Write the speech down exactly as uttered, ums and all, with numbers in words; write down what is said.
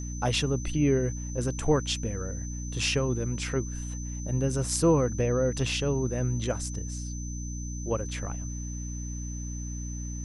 I shall appear as a torch-bearer to show them truth, and as a sword-bearer to show them justice. What a triumph.